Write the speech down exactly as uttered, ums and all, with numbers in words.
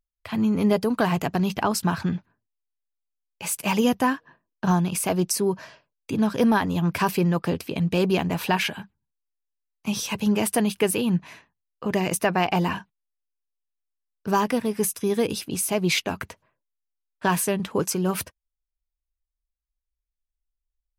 kann ihn in der Dunkelheit aber nicht ausmachen. »Ist Elliot da?« raune ich Savvy zu, die noch immer an ihrem Kaffee nuckelt wie ein Baby an der Flasche. »Ich habe ihn gestern nicht gesehen. Oder ist er bei Ella?« Vage registriere ich, wie Savvy stockt. Rasselnd holt sie Luft.